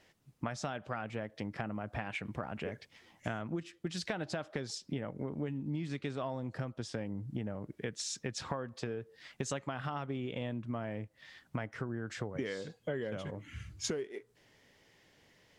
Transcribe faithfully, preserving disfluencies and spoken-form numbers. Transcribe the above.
my side project and kind of my passion project, um, which which is kind of tough because, you know, w- when music is all encompassing, you know, it's it's hard to, it's like my hobby and my my career choice. Yeah, I got so. you. So it,